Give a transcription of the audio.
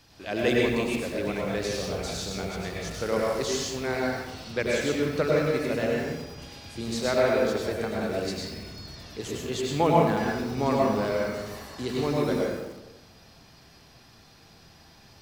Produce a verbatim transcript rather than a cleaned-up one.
la ley modificativa en inglés o la nacional annex, però és una versió totalment diferent fins ara de l'he fet amb la Disney. És, és molt dinàmic, molt modern i és molt divertit.